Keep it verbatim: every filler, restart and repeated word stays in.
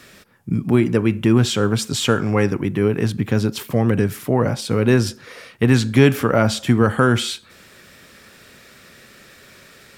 we that we do a service the certain way that we do it is because it's formative for us. So it is it is good for us to rehearse